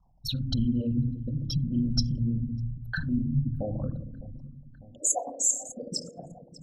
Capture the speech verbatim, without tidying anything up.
So dating, we can maintain coming forward.